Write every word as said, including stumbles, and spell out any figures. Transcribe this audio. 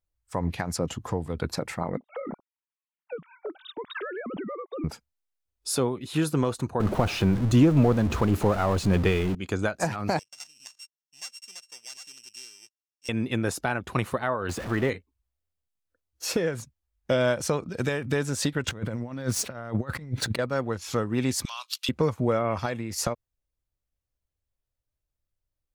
from cancer to COVID, et cetera. So here's the most important question. Do you have more than twenty-four hours in a day? Because that sounds in, in the span of twenty-four hours every day. Cheers. Uh, so there, there's a secret to it. And one is uh, working together with uh, really smart people who are highly self